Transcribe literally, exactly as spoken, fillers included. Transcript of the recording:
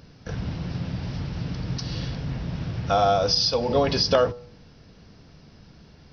Uh, so we're going to start